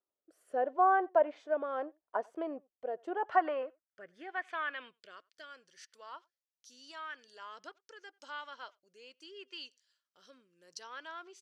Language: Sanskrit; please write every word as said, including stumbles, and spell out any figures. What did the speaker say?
सर्वान् परिश्रमान् अस्मिन् प्रचुरफले पर्यवसानं प्राप्तान् दृष्ट्वा कियान् लाभप्रदभावः उदेति इति अहं न जानामि स्म।